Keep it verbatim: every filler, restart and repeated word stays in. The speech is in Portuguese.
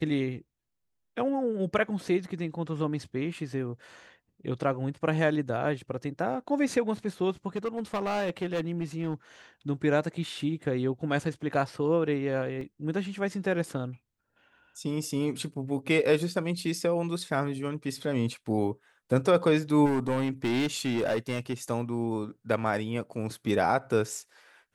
aquele... É um, um preconceito que tem contra os homens peixes, eu, eu trago muito pra realidade, pra tentar convencer algumas pessoas, porque todo mundo fala, ah, é aquele animezinho de um pirata que estica, e eu começo a explicar sobre, e aí muita gente vai se interessando. Sim, sim, tipo, porque é justamente isso é um dos charmes de One Piece pra mim, tipo, tanto a coisa do, do Homem-Peixe, aí tem a questão do, da marinha com os piratas,